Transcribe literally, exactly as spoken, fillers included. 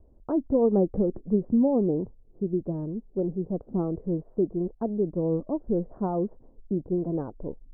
"I tore my coat this morning," he began, when he had found her sitting at the door of her house eating an apple.